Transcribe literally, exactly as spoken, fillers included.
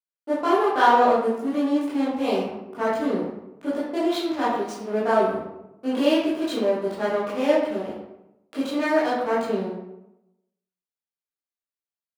The final battle of the Sudanese campaign, Khartoum, put the finishing touches to the rebellion and gave to Kitchener the title K O K, Kitchener of Khartoum.